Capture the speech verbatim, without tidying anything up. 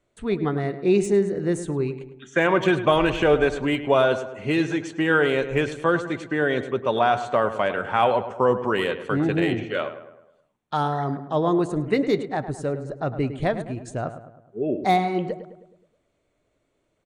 This week, my man, aces this week. Sandwich's bonus show this week was his experience, his first experience with The Last Starfighter. How appropriate for mm-hmm. today's show. Um, along with some vintage episodes of Big Kev's Geek stuff. Ooh. And